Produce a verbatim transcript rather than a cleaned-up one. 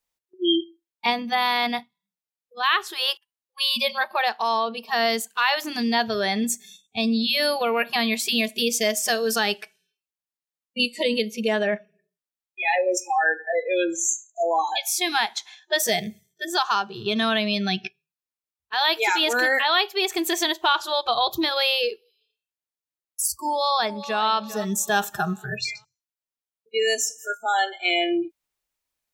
And then last week, we didn't record at all because I was in the Netherlands and you were working on your senior thesis, so it was like we couldn't get it together. Yeah, it was hard. It was a lot. It's too much. Listen, this is a hobby, you know what I mean? Like, I like yeah, to be as con- I like to be as consistent as possible, but ultimately, school and jobs and stuff come first. We do this for fun, and